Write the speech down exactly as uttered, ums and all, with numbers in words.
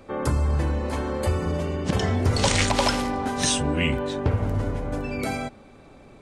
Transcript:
Sweet.